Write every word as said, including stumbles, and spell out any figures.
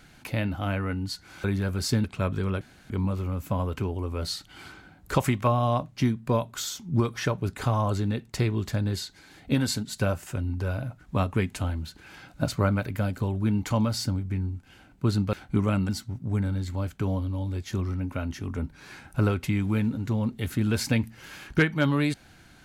Ken Hirons. He's ever since the club, they were like a mother and a father to all of us. Coffee bar, jukebox, workshop with cars in it, table tennis, innocent stuff, and, uh, well, great times. That's where I met a guy called Wyn Thomas, and we've been bosom buddies, who ran this, Wyn and his wife Dawn and all their children and grandchildren. Hello to you, Wyn and Dawn, if you're listening. Great memories.